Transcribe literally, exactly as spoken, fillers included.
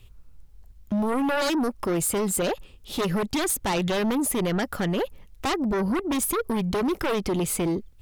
মোৰ ল'ৰাই মোক কৈছিল যে শেহতীয়া স্পাইডাৰ-মেন চিনেমাখনে তাক বহুত বেছি উদ্যমী কৰি তুলিছিল।